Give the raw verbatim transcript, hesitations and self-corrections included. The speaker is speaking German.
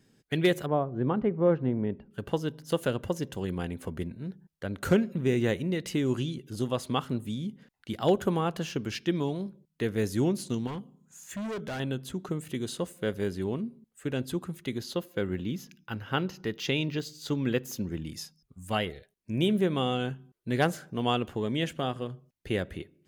Wenn wir jetzt aber Semantic Versioning mit Reposit- Software Repository Mining verbinden, dann könnten wir ja in der Theorie sowas machen wie die automatische Bestimmung der Versionsnummer für deine zukünftige Softwareversion, für dein zukünftiges Software-Release anhand der Changes zum letzten Release. Weil, nehmen wir mal eine ganz normale Programmiersprache, P H P.